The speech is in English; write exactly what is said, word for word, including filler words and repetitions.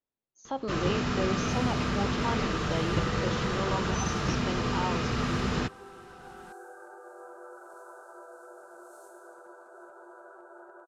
Suddenly, there is so much more time in the day that she no longer has to spend hours with you.